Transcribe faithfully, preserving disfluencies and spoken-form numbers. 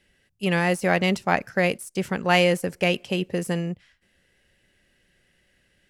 you know, as you identify, it creates different layers of gatekeepers and